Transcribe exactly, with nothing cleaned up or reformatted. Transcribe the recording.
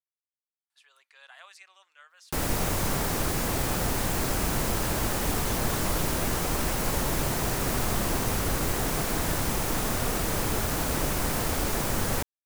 It's really good. I always get a little nervous.